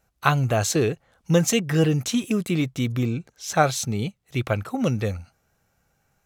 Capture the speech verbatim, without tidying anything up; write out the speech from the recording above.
आं दासो मोनसे गोरोन्थि इउटिलिटि बिल चार्जनि रिफान्डखौ मोनदों।